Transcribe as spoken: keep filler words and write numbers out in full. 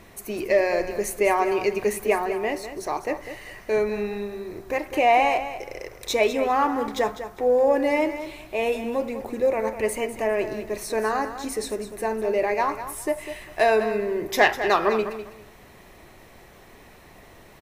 eh, di, queste anime, di questi anime, scusate, um, perché cioè io amo il Giappone e il modo in cui loro rappresentano i personaggi sessualizzando le ragazze, um, cioè no, non mi